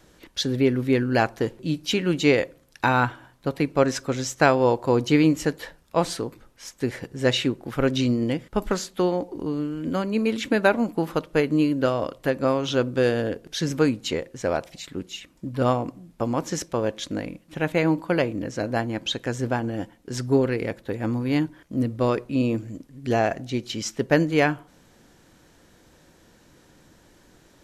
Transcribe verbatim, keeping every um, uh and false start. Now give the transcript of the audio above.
przed wielu, wielu laty. I ci ludzie, a do tej pory skorzystało około dziewięćset osób z tych zasiłków rodzinnych, po prostu no, nie mieliśmy warunków odpowiednich do tego, żeby przyzwoicie załatwić ludzi. Do pomocy społecznej trafiają kolejne zadania przekazywane z góry, jak to ja mówię, bo i dla dzieci stypendia